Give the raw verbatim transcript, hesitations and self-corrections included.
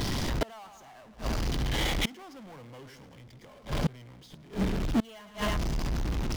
But also, he draws a more emotional Andy God than he wants to do. Yeah. yeah.